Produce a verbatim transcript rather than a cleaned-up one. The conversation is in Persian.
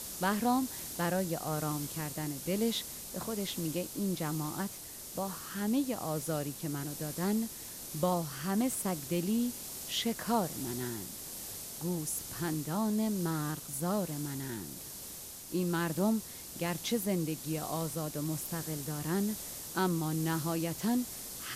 بهرام برای آرام کردن دلش به خودش میگه این جماعت با همه آزاری که منو دادن، با همه سگدلی شکار منند، گوسپندان مرغزار منند. این مردم گرچه زندگی آزاد و مستقل دارن، اما نهایتاً